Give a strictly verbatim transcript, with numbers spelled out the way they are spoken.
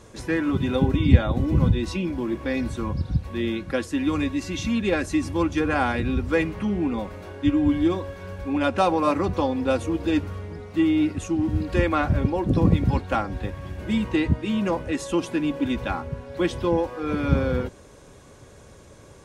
Castello di Lauria, uno dei simboli, penso, di Castiglione di Sicilia, si svolgerà il ventuno di luglio una tavola rotonda su, de, di, su un tema molto importante: vite, vino e sostenibilità. Questo eh,